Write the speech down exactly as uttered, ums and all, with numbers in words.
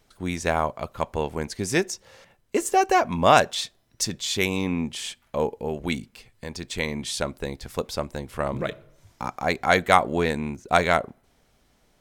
squeeze out a couple of wins, because it's it's not that much to change a, a week and to change something, to flip something from. Right. I, I got wins. I got